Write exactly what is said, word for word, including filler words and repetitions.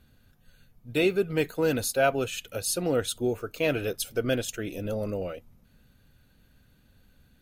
David McLin established a similar school for candidates for the ministry in Illinois.